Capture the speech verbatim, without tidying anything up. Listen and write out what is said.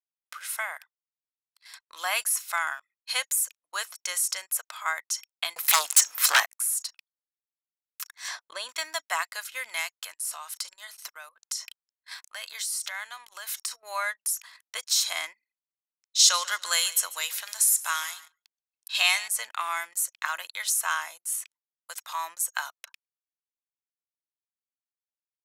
Prefer. Legs firm, hips with distance apart, and feet flexed. Lengthen the back of your neck and soften your throat. Let your sternum lift towards the chin, shoulder blades away from the spine, hands and arms out at your sides with palms up.